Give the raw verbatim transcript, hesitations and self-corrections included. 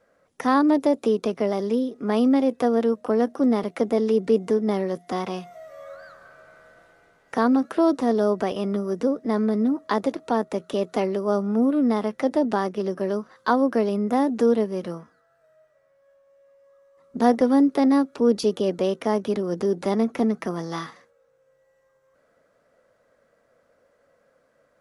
ಕಾಮದ ತೀಟೆಗಳಲ್ಲಿ ಮೈಮರೆತವರು ಕೊಳಕು ನರಕದಲ್ಲಿ ಬಿದ್ದು ನರಳುತ್ತಾರೆ. ಕಾಮಕ್ರೋಧ ಲೋಭ ಎನ್ನುವುದು ನಮ್ಮನ್ನು ಅಧಪಾತಕ್ಕೆ ತಳ್ಳುವ ಮೂರು ನರಕದ ಬಾಗಿಲುಗಳು. ಅವುಗಳಿಂದ ದೂರವಿರು. ಭಗವಂತನ ಪೂಜೆಗೆ ಬೇಕಾಗಿರುವುದು ಧನಕನಕವಲ್ಲ.